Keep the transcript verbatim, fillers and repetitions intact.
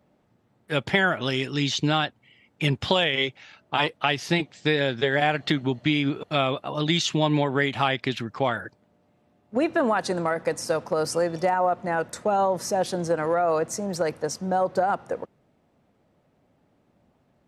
apparently, at least, not in play. I, I think the, their attitude will be uh, at least one more rate hike is required. We've been watching the markets so closely. The Dow up now twelve sessions in a row. It seems like this melt up that we're